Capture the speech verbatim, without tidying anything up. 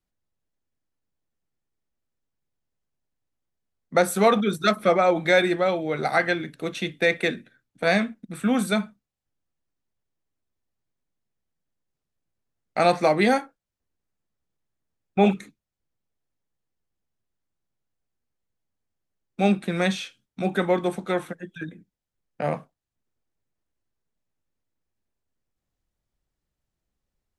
بس برضو الزفه بقى والجري بقى والعجل الكوتشي يتاكل، فاهم؟ بفلوس ده. انا اطلع بيها. ممكن. ممكن ماشي، ممكن برضو افكر في الحته دي. اه.